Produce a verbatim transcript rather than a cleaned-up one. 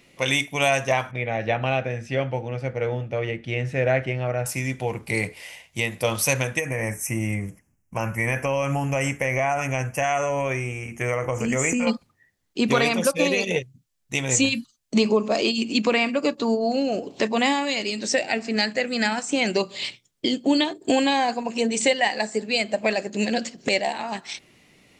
Película ya, mira, llama la atención porque uno se pregunta, oye, ¿quién será? ¿Quién habrá sido y por qué? Y entonces, ¿me entiendes? Si mantiene todo el mundo ahí pegado, enganchado y toda la cosa. Sí, Yo he visto, sí. Y yo por he visto ejemplo que, series, dime, dime. sí, disculpa, y, y por ejemplo que tú te pones a ver y entonces al final terminaba siendo una, una, como quien dice, la, la sirvienta, pues la que tú menos te esperabas.